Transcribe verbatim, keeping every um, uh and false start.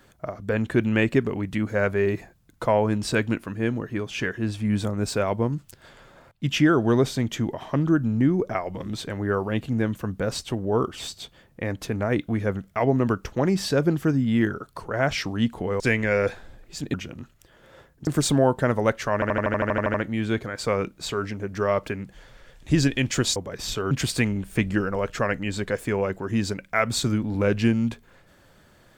Uh, Ben couldn't make it, but we do have a call-in segment from him where he'll share his views on this album. Each year, we're listening to one hundred new albums, and we are ranking them from best to worst. And tonight, we have album number twenty-seven for the year, Crash Recoil. Saying, uh, he's an engine. And for some more kind of electronic music, and I saw Surgeon had dropped, and he's an interest by Surgeon. Interesting figure in electronic music, I feel like, where he's an absolute legend.